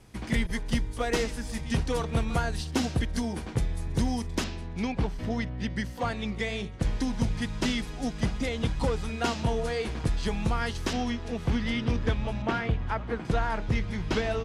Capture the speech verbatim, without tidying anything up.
Incrível que pareça, se te torna mais estúpido. Dude, nunca fui de bifar ninguém. Tudo que tive, o que tenho, coisa na mão. Jamais fui um filhinho da mamãe, apesar de viver